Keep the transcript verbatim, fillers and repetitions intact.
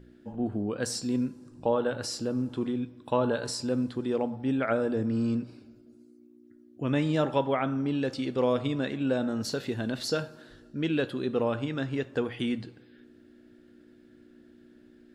ربه أسلم قال أسلمت, لل قال أسلمت لرب العالمين. ومن يرغب عن ملة إبراهيم إلا من سفه نفسه، ملة إبراهيم هي التوحيد.